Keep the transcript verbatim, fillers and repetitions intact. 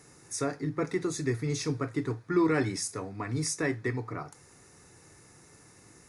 Il partito si definisce un partito pluralista, umanista e democratico.